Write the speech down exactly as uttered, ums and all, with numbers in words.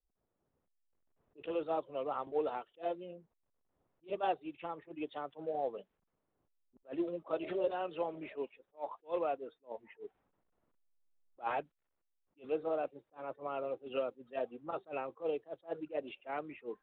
دو تا وزارت خونه رو هم ملحق کردیم، یه وزیر کم شد، یه چند تا معاون، ولی اون کاری که باید انجام میشد که ساختار باید اصلاح میشد. بعد یه وزارت صنعت و معدن و تجارت جدید مثلا کارهای تصدیگریش کم میشد،